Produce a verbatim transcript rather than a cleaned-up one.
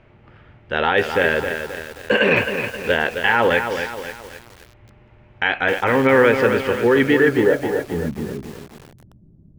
that I said that Alex, I, I, I don't remember if I said this before you beat him.